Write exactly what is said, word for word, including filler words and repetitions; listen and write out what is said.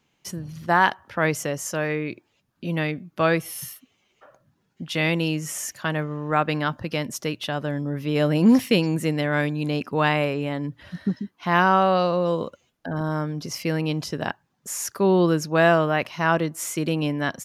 that process, so, you know, both journeys kind of rubbing up against each other and revealing things in their own unique way, and how um, just feeling into that school as well, like how did sitting in that